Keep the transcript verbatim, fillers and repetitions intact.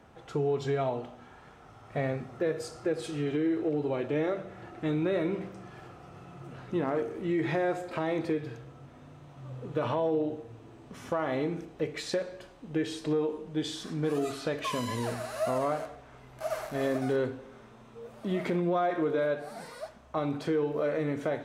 towards the old, and that's that's what you do all the way down. And then, you know, you have painted the whole frame except this little this middle section here, all right? And uh, you can wait with that until, uh, and in fact